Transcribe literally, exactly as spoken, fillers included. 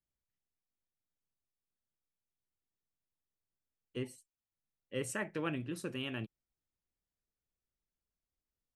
Es, exacto, bueno, incluso tenían